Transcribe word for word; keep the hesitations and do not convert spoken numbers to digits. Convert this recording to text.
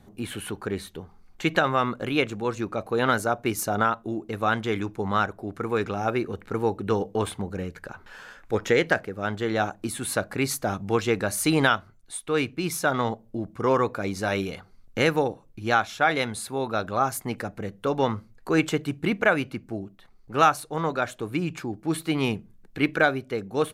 Isusu Kristu. Čitam vam riječ Božju kako je ona zapisana u Evanđelju po Marku u prvoj glavi od prvog do osmog retka. Početak Evanđelja Isusa Krista, Božjega Sina, stoji pisano u proroka Izaije. Evo, ja šaljem svoga glasnika pred tobom, koji će ti pripraviti put. Glas onoga što viču u pustinji, pripravite Gospodu